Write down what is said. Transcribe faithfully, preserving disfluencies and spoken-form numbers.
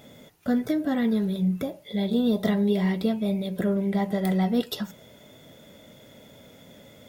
Contemporaneamente, la linea tranviaria venne prolungata dalla vecchia